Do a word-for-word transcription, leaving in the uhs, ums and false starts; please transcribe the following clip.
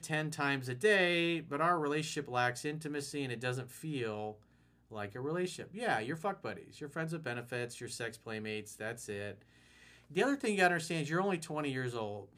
ten times a day, but our relationship lacks intimacy and it doesn't feel like a relationship. Yeah, you're fuck buddies. You're friends with benefits. You're sex playmates. That's it. The other thing you got to understand is you're only twenty years old.